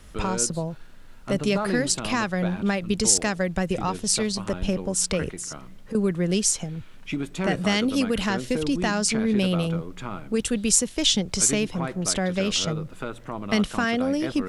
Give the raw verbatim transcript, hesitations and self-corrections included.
possible that the accursed cavern might be discovered by the officers of the Papal States, who would release him, that then he would have fifty thousand remaining, which would be sufficient to save him from starvation. And finally, he